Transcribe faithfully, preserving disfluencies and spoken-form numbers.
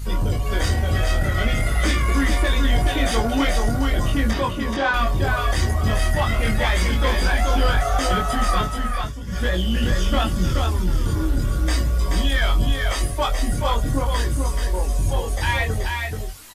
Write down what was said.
Telling you kids are weak, weak, kids fucking down, down. The fucking guys, you don't like shit. And the truth, I'm truth, I'm truth, better leave, trust me, trust me. Yeah, yeah, fuck you, false prophets, false idols, idols.